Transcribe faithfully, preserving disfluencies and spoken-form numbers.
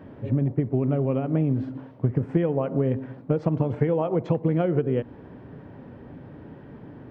Many people will know what that means. We can feel like we're, sometimes feel like we're toppling over the edge.